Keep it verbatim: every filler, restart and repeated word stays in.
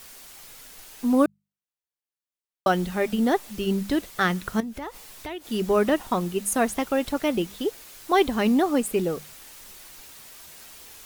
মোৰ বন্ধৰ দিনত দিনটোত আঠ ঘণ্টা তাৰ কীবৰ্ডত সংগীত চৰ্চা কৰি থকা দেখি মই ধন্য হৈছিলোঁ।